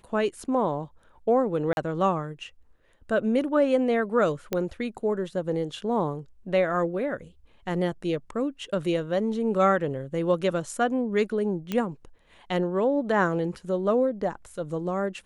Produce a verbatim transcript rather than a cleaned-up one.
quite small, or when rather large. But midway in their growth, when three-quarters of an inch long, they are wary, and at the approach of the avenging gardener they will give a sudden wriggling jump, and roll down into the lower depths of the large